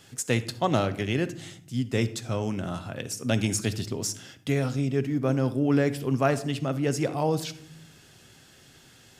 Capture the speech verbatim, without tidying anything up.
Daytona geredet, die Daytona heißt. Und dann ging es richtig los. Der redet über eine Rolex und weiß nicht mal, wie er sie ausspricht.